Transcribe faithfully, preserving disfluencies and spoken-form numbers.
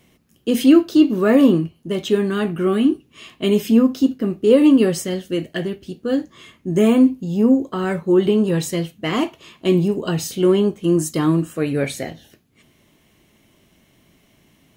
If you keep worrying that you're not growing, and if you keep comparing yourself with other people, then you are holding yourself back and you are slowing things down for yourself.